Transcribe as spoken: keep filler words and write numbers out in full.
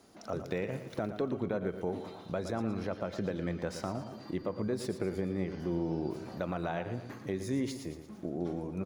altera. Portanto, todo o cuidado é pouco. Baseamos-nos a partir da alimentação e para poder se prevenir do, da malária, existe o, no